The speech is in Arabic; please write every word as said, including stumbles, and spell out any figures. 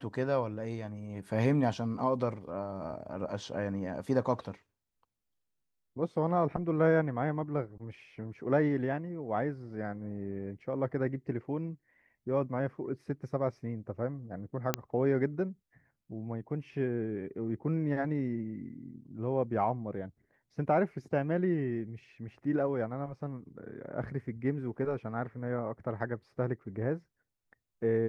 كده ولا ايه؟ يعني فهمني عشان اقدر آه، أش- يعني افيدك اكتر. بص، هو انا الحمد لله يعني معايا مبلغ مش مش قليل يعني، وعايز يعني ان شاء الله كده اجيب تليفون يقعد معايا فوق الست سبع سنين، انت فاهم؟ يعني يكون حاجة قوية جدا، وما يكونش، ويكون يعني اللي هو بيعمر يعني. بس انت عارف استعمالي مش مش تقيل قوي يعني. انا مثلا اخري في الجيمز وكده، عشان عارف ان هي اكتر حاجة بتستهلك في الجهاز.